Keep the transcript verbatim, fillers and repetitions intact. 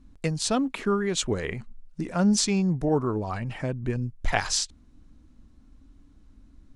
In some curious way, the unseen borderline had been passed.